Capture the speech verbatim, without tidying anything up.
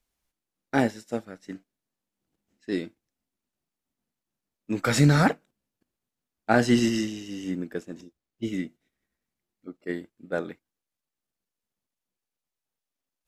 Ah, eso está fácil. Sí. ¿Nunca sé nadar? Ah, sí, sí, sí, sí, sí, sí, nunca sé. Sí, sí, sí. Ok, dale.